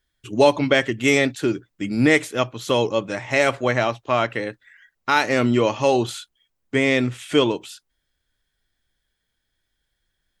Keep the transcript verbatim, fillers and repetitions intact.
Welcome back again to the next episode of the Halfway House Podcast. I am your host, Ben Phillips.